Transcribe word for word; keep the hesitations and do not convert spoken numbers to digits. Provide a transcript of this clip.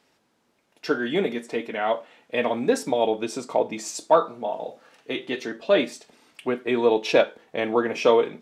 trigger unit gets taken out. And on this model, this is called the Spartan model. It gets replaced with a little chip, and we're going to show it